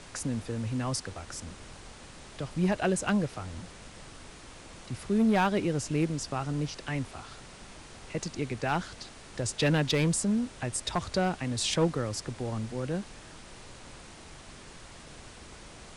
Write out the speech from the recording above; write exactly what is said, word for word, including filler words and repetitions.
Erwachsenenfilme hinausgewachsen. Doch wie hat alles angefangen? Die frühen Jahre ihres Lebens waren nicht einfach. Hättet ihr gedacht, dass Jenna Jameson als Tochter eines Showgirls geboren wurde?